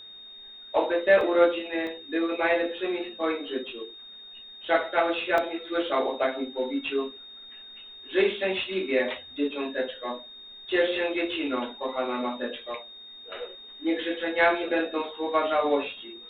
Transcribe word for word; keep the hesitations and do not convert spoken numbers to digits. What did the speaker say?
Oby te urodziny były najlepszymi w Twoim życiu. Wszak cały świat nie słyszał o takim powiciu. Żyj szczęśliwie, dzieciąteczko. Ciesz się dzieciną, kochana mateczko. Niech życzeniami będą słowa żałości.